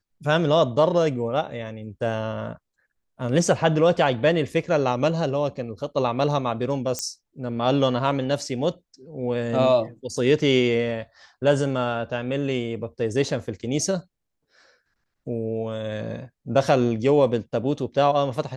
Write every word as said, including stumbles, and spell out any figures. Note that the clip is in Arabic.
فاهم اللي هو اتدرج ولا يعني انت. انا لسه لحد دلوقتي عجباني الفكره اللي عملها، اللي هو كان الخطه اللي عملها مع بيرون، بس لما قال له انا هعمل نفسي مت اه. ووصيتي لازم تعمل لي بابتيزيشن في الكنيسه، ودخل جوه بالتابوت وبتاعه. اه ما فتح